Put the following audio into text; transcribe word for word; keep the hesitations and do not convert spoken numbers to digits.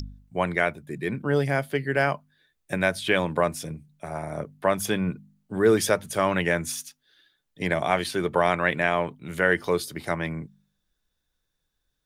one guy that they didn't really have figured out, and that's Jalen Brunson. Uh, Brunson really set the tone against, you know, obviously LeBron right now, very close to becoming